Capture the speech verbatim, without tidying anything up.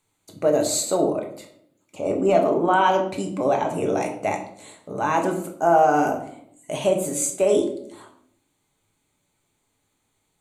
but a sword. Okay, we have a lot of people out here like that. A lot of uh, heads of state,